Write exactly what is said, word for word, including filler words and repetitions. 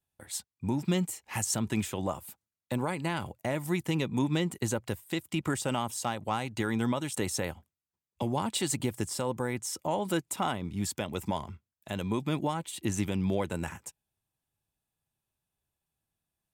Movement has something she'll love. And right now, everything at Movement is up to fifty percent off site-wide during their Mother's Day sale. A watch is a gift that celebrates all the time you spent with Mom. And a Movement watch is even more than that.